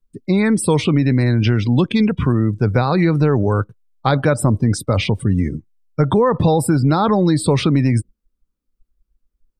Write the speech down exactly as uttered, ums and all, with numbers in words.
and social media managers looking to prove the value of their work, I've got something special for you. Agorapulse is not only social media